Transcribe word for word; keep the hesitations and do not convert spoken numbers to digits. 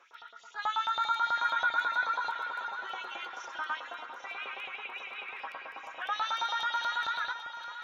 Something inside of me.